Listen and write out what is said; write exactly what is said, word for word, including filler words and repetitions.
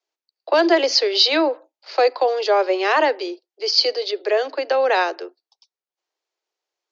Quando ele surgiu, foi com um jovem árabe vestido de branco e dourado.